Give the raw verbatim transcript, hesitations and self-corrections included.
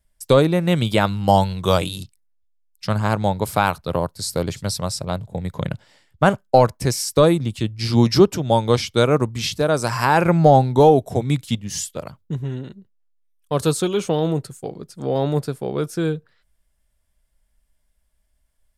استایل نمیگم مانگایی، چون هر مانگا فرق داره آرت استایلش، مثل مثلا کومیک و اینا. من آرت استایلی که جوجو تو مانگاش داره رو بیشتر از هر مانگا و کومیکی دوست دارم. آرت استایل شما متفاوته، واقعا متفاوته.